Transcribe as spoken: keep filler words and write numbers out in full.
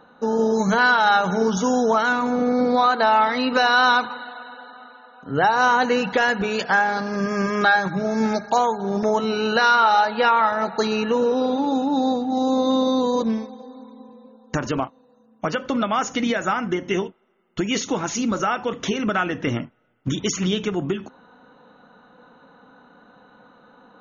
هزوا ولعبا ذلك بأنهم قوم لا يعقلون। तर्जुमा, और जब तुम नमाज के लिए अजान देते हो तो ये इसको हंसी मजाक और खेल बना लेते हैं, ये इसलिए कि वो बिल्कुल